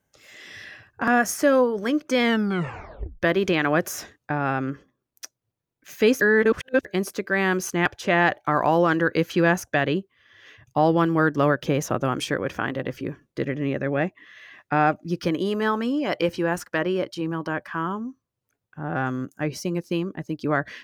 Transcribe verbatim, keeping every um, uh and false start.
Uh, so LinkedIn, Betty Danowitz, um, Facebook, Instagram, Snapchat are all under If You Ask Betty, all one word, lowercase, although I'm sure it would find it if you did it any other way. Uh, you can email me at ifyouaskbetty at gmail dot com. Um, are you seeing a theme? I think you are.